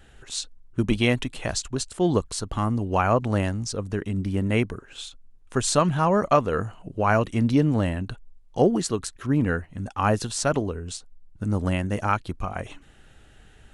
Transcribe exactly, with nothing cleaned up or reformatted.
who began to cast wistful looks upon the wild lands of their Indian neighbors. For somehow or other, wild Indian land always looks greener in the eyes of settlers than the land they occupy.